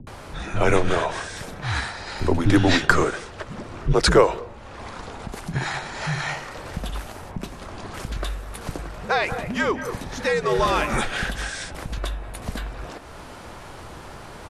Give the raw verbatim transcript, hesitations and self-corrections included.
I don't know. But we did what we could. Let's go. Hey, you! Stay in the line!